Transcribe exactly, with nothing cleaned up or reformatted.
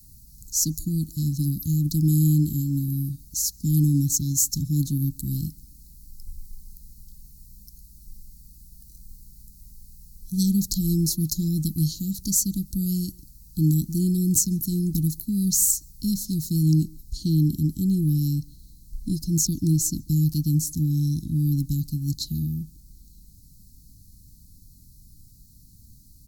support of your abdomen and your spinal muscles to hold you upright. A lot of times we're told that we have to sit upright and not lean on something, but of course, if you're feeling pain in any way, you can certainly sit back against the wall or the back of the chair.